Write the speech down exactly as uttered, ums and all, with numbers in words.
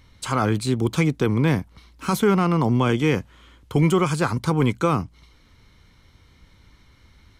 잘 알지 못하기 때문에 하소연하는 엄마에게 동조를 하지 않다 보니까